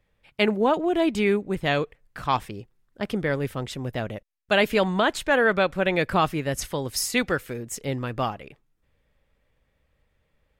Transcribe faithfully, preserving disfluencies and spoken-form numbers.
And what would I do without coffee? I can barely function without it. But I feel much better about putting a coffee that's full of superfoods in my body.